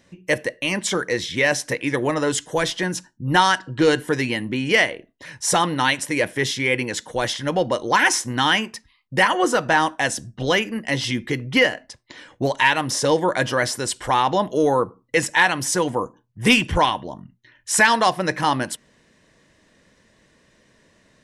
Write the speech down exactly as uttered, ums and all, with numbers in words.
If the answer is yes to either one of those questions, not good for the N B A. Some nights the officiating is questionable, but last night, that was about as blatant as you could get. Will Adam Silver address this problem, or is Adam Silver the problem? Sound off in the comments.